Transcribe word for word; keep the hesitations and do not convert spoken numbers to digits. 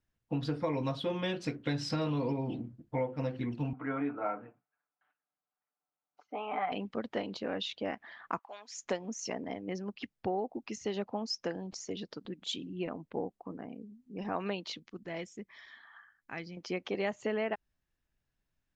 como você falou, na sua mente, você pensando ou colocando aquilo como prioridade. Sim, é importante. Eu acho que é a constância, né? Mesmo que pouco, que seja constante, seja todo dia, um pouco, né? E realmente pudesse, a gente ia querer acelerar.